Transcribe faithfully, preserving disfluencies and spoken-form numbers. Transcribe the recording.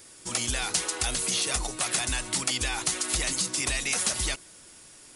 Bulila, amfisha kupaka na bulila, fianchi tirale, sapia.